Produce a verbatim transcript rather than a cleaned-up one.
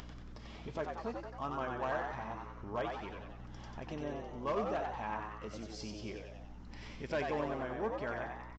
If I click on my wire path right here, I can then load that path as you see here. If I go into my work area,